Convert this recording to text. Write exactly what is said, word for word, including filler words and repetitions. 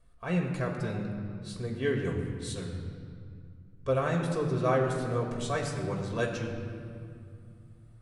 I am Captain Snegiryov, sir. But I am still desirous to know precisely what has led you.